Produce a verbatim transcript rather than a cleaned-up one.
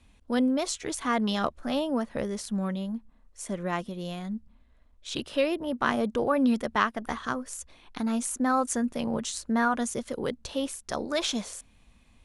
"When Mistress had me out playing with her this morning," said Raggedy Ann, "she carried me by a door near the back of the house, and I smelled something which smelled as if it would taste delicious."